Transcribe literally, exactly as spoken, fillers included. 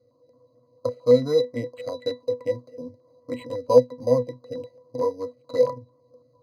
A further eight charges against him, which involved more victims, were withdrawn.